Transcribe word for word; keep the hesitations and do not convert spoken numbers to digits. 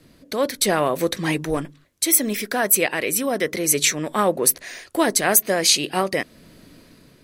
Tot ce au avut mai bun. Ce semnificație are ziua de treizeci și unu august? Cu aceasta și alte